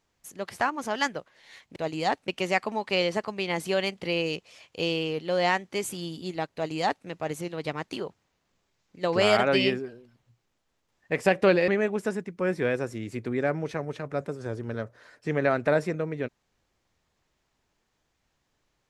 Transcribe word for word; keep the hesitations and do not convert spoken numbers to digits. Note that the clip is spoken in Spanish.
lo que estábamos hablando, de actualidad, de que sea como que esa combinación entre eh, lo de antes y, y la actualidad, me parece lo llamativo. Lo Claro, y es, verde, exacto, el- a mí me gusta ese tipo de ciudades así. Si tuviera mucha, mucha plata, o sea, si me, la- si me levantara siendo millonario,